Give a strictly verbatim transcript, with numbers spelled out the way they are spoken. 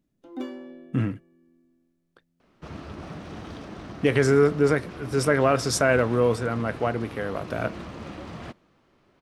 Mm-hmm. Yeah, because there's like there's like a lot of societal rules that I'm like, why do we care about that?